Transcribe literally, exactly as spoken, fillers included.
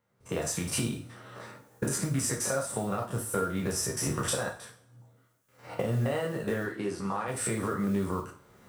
the S V T. This can be successful in up to thirty to sixty percent. And then there is my favorite maneuver